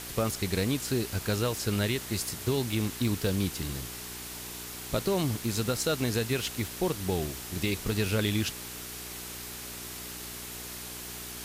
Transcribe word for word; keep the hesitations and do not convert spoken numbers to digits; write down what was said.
испанской границы оказался на редкость долгим и утомительным. Потом, из-за досадной задержки в Портбоу, где их продержали лишь